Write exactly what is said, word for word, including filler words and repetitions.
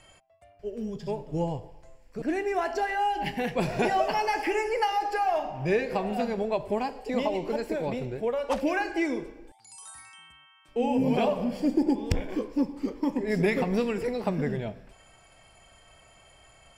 오, 오, 와. 그 그래미 왔죠요? 엄마 나 그래미 나왔죠? 내 감성에 뭔가 보라띠우 하고 끝냈을 것 같은데. 보라... 어 보라띠우. 오 뭐야? 내 감성을 생각하면 돼 그냥.